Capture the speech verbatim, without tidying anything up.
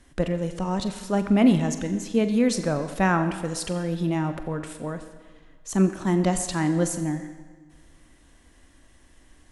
bitterly thought, if, like many husbands, he had years ago found, for the story he now poured forth, some clandestine listener.